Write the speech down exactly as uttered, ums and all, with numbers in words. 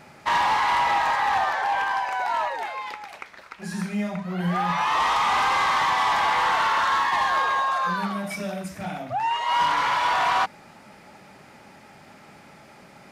This is Neil over here. And then that's, uh, that's Kyle.